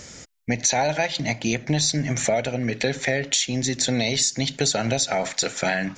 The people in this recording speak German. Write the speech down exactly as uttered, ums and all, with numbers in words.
Mit zahlreichen Ergebnissen im vorderen Mittelfeld schien sie zunächst nicht besonders aufzufallen.